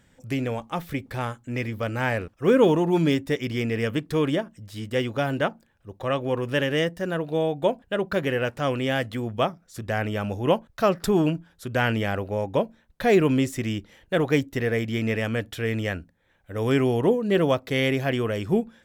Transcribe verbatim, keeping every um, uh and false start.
thĩinĩ wa Africa nĩ River Nile. Rũĩ rũrũ rumĩte iria-inĩ rĩa Victoria, Jinja, Uganda, rukoragwo ruthererete na rugongo na rukagerera tauni ya Juba, Sudani ya mũhuro, Khartoum, Sudani ya rugongo, Cairo, Misiri, na rugaitirira iria-inĩ rĩa Mediterranean. Rũĩ rũrũ nĩ rwa kerĩ harĩ ũraihu